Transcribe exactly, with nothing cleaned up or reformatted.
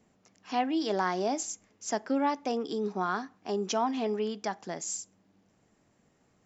Harry Elias Sakura Teng Ying Hua and John Henry Duclos